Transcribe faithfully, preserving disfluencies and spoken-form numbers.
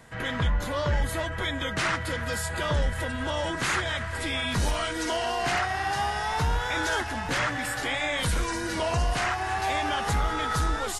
Open the clothes, open the go to the stove for more Jack D's. One more, and I can barely stand. Two more, and I turn into a